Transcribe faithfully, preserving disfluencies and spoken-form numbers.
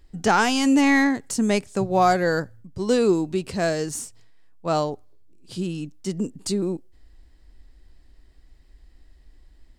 dye in there to make the water blue because, well, he didn't do